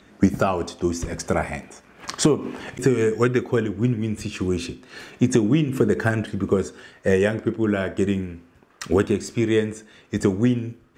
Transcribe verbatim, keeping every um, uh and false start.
without those extra hands. So it's a, what they call a win-win situation. It's a win for the country because uh, young people are getting work experience. It's a win